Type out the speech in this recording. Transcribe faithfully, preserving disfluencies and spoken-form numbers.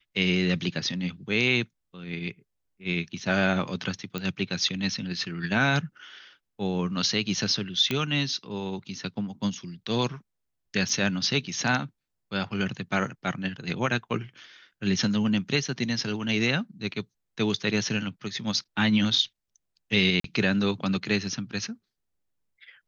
eh, de aplicaciones web, eh, eh, quizá otros tipos de aplicaciones en el celular, o no sé, quizás soluciones, o quizá como consultor, ya sea, no sé, quizá puedas volverte par- partner de Oracle, realizando alguna empresa. ¿Tienes alguna idea de qué te gustaría hacer en los próximos años, eh, creando cuando crees esa empresa?